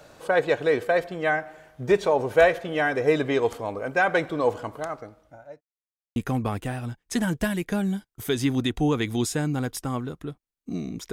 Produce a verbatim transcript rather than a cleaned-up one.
Vijf jaar geleden, vijftien jaar, dit zal over vijftien jaar de hele wereld veranderen. En daar ben ik toen over gaan praten. Les comptes bancaires, là. Tu sais, dans le temps à l'école, là, vous faisiez vos dépôts avec vos scènes dans la petite enveloppe, là. Mmh,